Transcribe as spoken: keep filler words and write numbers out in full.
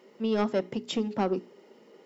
me of a picturing public